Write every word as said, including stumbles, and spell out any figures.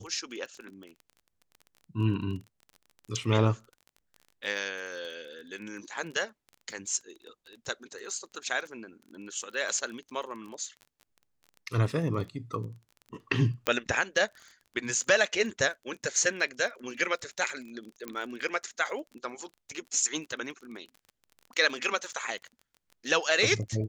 بيخش وبيقفل المين. امم ده اشمعنى؟ آه لان الامتحان ده كان س... انت انت يا اسطى انت مش عارف ان ان السعوديه اسهل مية مره من مصر. انا فاهم اكيد طبعا. فالامتحان ده بالنسبه لك انت وانت في سنك ده ومن غير ما تفتح من غير ما تفتحه انت المفروض تجيب تسعين ثمانين في المية كده من غير ما تفتح حاجه. لو قريت